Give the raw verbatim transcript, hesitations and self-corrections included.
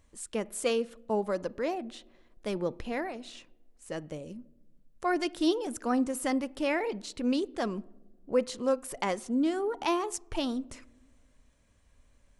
"Get safe over the bridge, they will perish," said they, "for the king is going to send a carriage to meet them, which looks as new as paint."